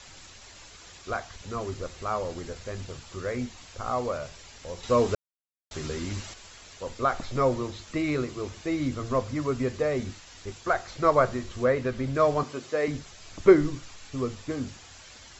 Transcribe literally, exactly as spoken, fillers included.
Black snow is a flower with a scent of great power, or so they believe. But black snow will steal, it will thieve, and rob you of your day. If black snow had its way, there'd be no one to say boo to a goose.